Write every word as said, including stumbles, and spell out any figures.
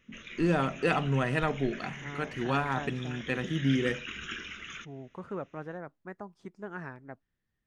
เอื้อเอื้ออำนวยให้เราปลูกอ่ะอ่าก็ถือใช่ว่าเป็นใช่ใช่เป็นอะไรที่ดีเลยถูกก็คือแบบเราจะได้แบบไม่ต้องคิดเรื่องอาหารแบบ